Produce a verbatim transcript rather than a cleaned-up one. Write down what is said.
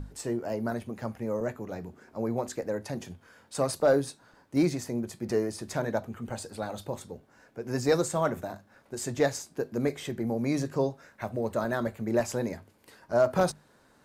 to a management company or a record label, and we want to get their attention. So I suppose the easiest thing to do is to turn it up and compress it as loud as possible. But there's the other side of that that suggests that the mix should be more musical, have more dynamic and be less linear. Uh,